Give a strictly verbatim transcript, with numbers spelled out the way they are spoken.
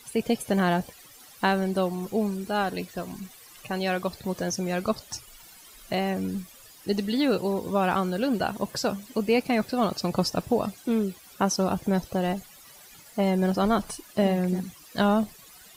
i texten här att även de onda liksom kan göra gott mot den som gör gott. Um, det blir ju att vara annorlunda också. Och det kan ju också vara något som kostar på. Mm. Alltså att möta det eh, med något annat. Um, ja.